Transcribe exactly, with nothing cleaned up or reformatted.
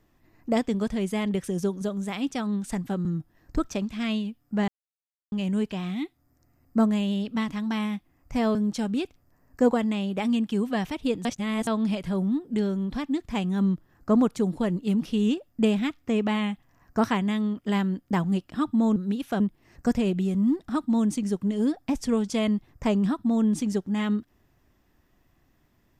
đã từng có thời gian được sử dụng rộng rãi trong sản phẩm thuốc tránh thai và nghề nuôi cá. Vào ngày ba tháng ba, theo cho biết, cơ quan này đã nghiên cứu và phát hiện ra trong hệ thống đường thoát nước thải ngầm có một chủng khuẩn yếm khí D H T ba có khả năng làm đảo nghịch hormone mỹ phẩm, có thể biến hormone sinh dục nữ estrogen thành hormone sinh dục nam.